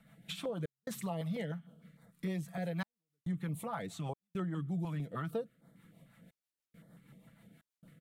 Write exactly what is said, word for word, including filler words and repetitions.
sure that this line here is at an angle that you can fly. So either you're Googling Earth it,